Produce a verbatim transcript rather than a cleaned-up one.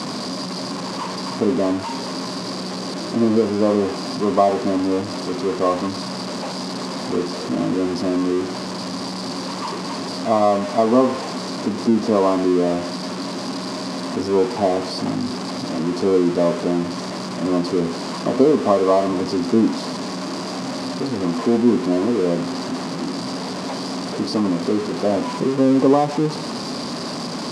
Put it down. And then we have his other robotic hand here, which looks awesome. With, you know, doing his hand move. Um, I love the detail on the, uh, his little pass and, and utility belt thing. And then to my favorite part about him is his boots. Those are some cool boots, man. Look at that. Kick someone in the face with that. Are you wearing glasses?